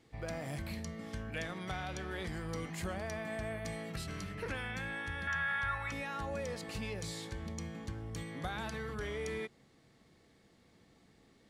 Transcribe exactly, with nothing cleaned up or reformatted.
Back down by the railroad tracks, now we always kiss by the rail.